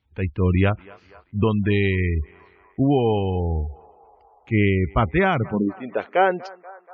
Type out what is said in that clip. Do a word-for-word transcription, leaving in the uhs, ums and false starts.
esta historia donde hubo que patear por distintas canchas.